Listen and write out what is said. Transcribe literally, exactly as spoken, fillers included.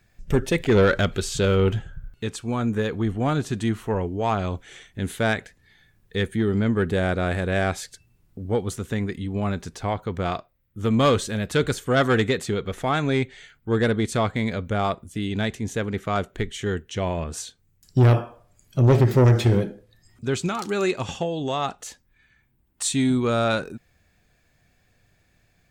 particular episode, it's one that we've wanted to do for a while. In fact, if you remember, Dad, I had asked what was the thing that you wanted to talk about the most, and it took us forever to get to it, but finally we're going to be talking about the nineteen seventy-five picture Jaws. Yep, I'm looking forward to it. There's not really a whole lot to uh